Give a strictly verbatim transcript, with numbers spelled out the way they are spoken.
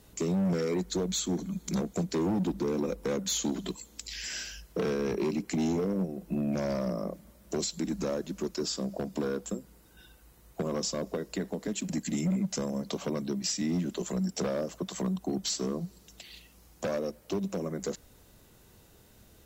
tem um mérito absurdo, né? O conteúdo dela é absurdo. É, ele cria uma possibilidade de proteção completa com relação a qualquer, qualquer tipo de crime. Então, eu estou falando de homicídio, estou falando de tráfico, estou falando de corrupção, para todo parlamentar